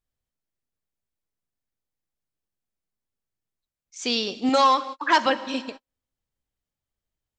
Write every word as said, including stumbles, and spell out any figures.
Sí, no, ah, porque